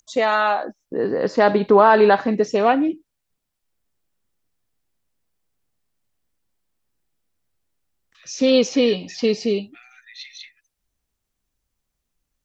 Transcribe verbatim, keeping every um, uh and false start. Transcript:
sea, eh, sea habitual y la gente se bañe. Sí, sí, sí, sí.